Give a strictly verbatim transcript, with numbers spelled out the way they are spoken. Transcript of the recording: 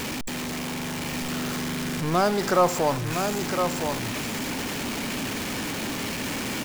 на микрофон на микрофон